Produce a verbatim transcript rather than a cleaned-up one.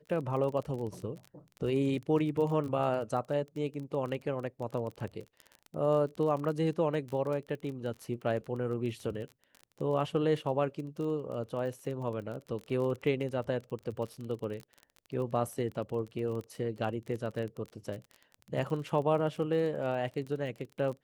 একটা ভালো কথা বলছো। তো এই পরিবহন বা যাতায়াত নিয়ে কিন্তু অনেকের অনেক মতামত থাকে। আহ, তো আমরা যেহেতু অনেক বড় একটা টিম যাচ্ছি, প্রায় পনেরো বিশ জনের, তো আসলে সবার কিন্তু চয়েস সেম হবে না। তো কেউ ট্রেনে যাতায়াত করতে পছন্দ করে, কেউ বাসে, তারপর কেউ হচ্ছে গাড়িতে যাতায়াত করতে চায়। তো এখন সবার আসলে আহ, এক একজনের এক একটা